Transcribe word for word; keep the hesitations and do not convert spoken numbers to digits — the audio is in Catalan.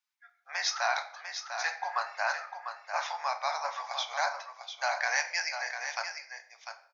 Més tard, més tard, sent comandant, va formar part del professorat de l'Acadèmia d'Infanteria.